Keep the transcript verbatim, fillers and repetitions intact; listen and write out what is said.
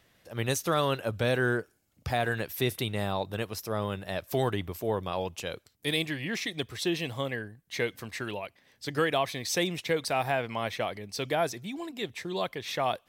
I mean, it's throwing a better pattern at fifty now than it was throwing at forty before my old choke. And Andrew, you're shooting the Precision Hunter choke from TrueLock. It's a great option. Same chokes I have in my shotgun. So guys, if you want to give TrueLock a shot